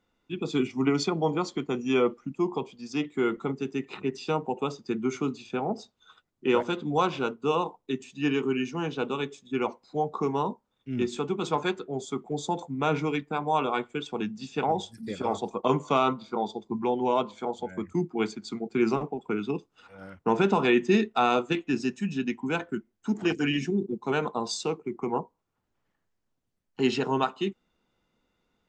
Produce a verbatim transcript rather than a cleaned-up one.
Oui, parce que je voulais aussi rebondir sur ce que tu as dit euh, plus tôt quand tu disais que comme tu étais chrétien, pour toi, c'était deux choses différentes. Et en Ouais. fait, moi, j'adore étudier les religions et j'adore étudier leurs points communs. Et Hmm. surtout parce qu'en fait, on se concentre majoritairement à l'heure actuelle sur les différences, différences Différent. entre hommes-femmes, différences entre blancs-noirs, différences entre Ouais. tout, pour essayer de se monter les uns contre les autres. Ouais. Mais en fait, en réalité, avec les études, j'ai découvert que toutes les religions ont quand même un socle commun. Et j'ai remarqué